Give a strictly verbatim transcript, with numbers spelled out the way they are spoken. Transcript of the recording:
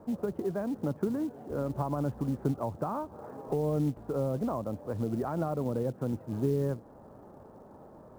solche Events, natürlich. Ein paar meiner Studis sind auch da. Und äh, genau, dann sprechen wir über die Einladung oder jetzt, wenn ich sie sehe,